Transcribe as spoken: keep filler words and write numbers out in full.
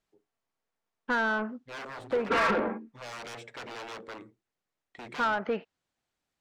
हाँ, फिर उस दिन ठीक है। हाँ रेस्ट कर लेंगे अपन। ठीक है। हाँ ठीक।